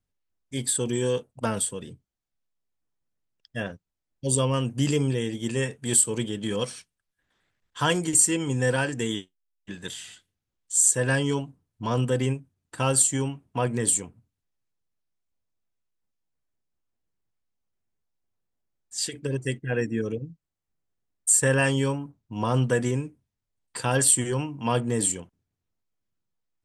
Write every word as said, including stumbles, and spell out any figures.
İlk soruyu ben sorayım. Evet. O zaman bilimle ilgili bir soru geliyor. Hangisi mineral değildir? Selenyum, mandarin, kalsiyum, magnezyum. Şıkları tekrar ediyorum. Selenyum, mandarin, kalsiyum, magnezyum.